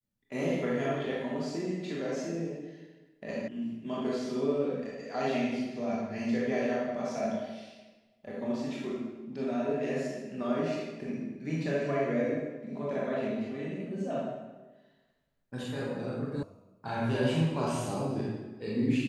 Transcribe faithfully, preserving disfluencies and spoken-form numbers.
É, tipo, é realmente é como se tivesse é, um- uma pessoa, é, a gente, sei lá, a gente vai viajar pro passado. É como se, tipo, do nada viesse nós, trin- vinte anos mais velho, encontrar com a gente. Imagina que bizarro. Mas, cara, para pra pensar. A viagem no passado é meio